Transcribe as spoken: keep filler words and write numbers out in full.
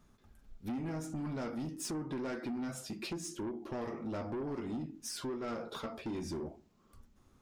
Venas nun la vico de la gimnastikisto por labori sur la trapezo.